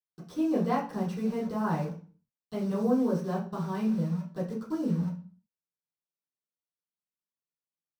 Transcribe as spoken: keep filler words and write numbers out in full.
The king of that country had died, and no one was left behind him but the queen.